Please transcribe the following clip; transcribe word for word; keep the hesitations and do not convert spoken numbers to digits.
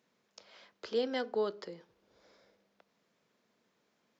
племя готы